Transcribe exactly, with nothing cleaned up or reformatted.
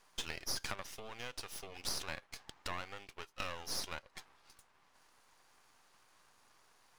California to form Slick. Diamond with Earl Slick.